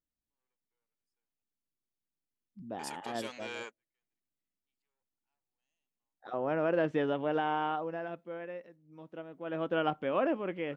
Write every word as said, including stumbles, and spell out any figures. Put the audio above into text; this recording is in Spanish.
Situación Vértale. de... Ah, bueno, verdad, si esa fue la, una de las peores, muéstrame cuál es otra de las peores, porque